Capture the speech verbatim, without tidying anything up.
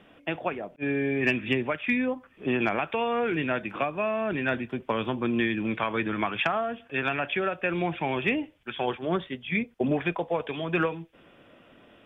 incroyable. Euh, il y a une vieille voiture, il y en a la tôle, il y en a des gravats, il y en a des trucs, par exemple, on travaille dans le maraîchage. Et la nature a tellement changé, le changement, c'est dû au mauvais comportement de l'homme.